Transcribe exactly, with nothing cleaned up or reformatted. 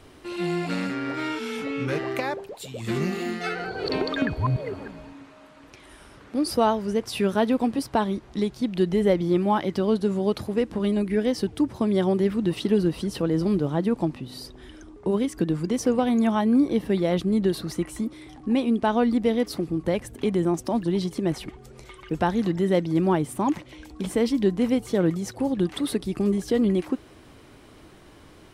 Me captiver. Bonsoir, vous êtes sur Radio Campus Paris. L'équipe de Déshabillez moi est heureuse de vous retrouver pour inaugurer ce tout premier rendez-vous de philosophie sur les ondes de Radio Campus. Au risque de vous décevoir, il n'y aura ni effeuillage ni dessous sexy, mais une parole libérée de son contexte et des instances de légitimation. Le pari de Déshabillez moi est simple, il s'agit de dévêtir le discours de tout ce qui conditionne une écoute